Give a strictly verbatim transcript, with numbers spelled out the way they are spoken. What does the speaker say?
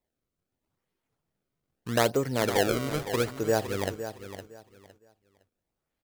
Va tornar de Londres per estudiar dret.